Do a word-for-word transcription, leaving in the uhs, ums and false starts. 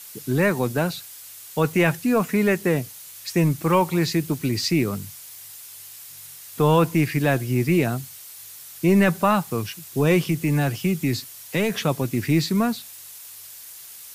λέγοντας ότι αυτή οφείλεται στην πρόκληση του πλησίον. Το ότι η φιλαργυρία είναι πάθος που έχει την αρχή της έξω από τη φύση μας